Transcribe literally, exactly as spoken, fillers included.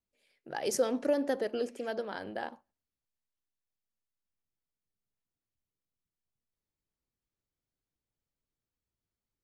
Vai, sono pronta per l'ultima domanda.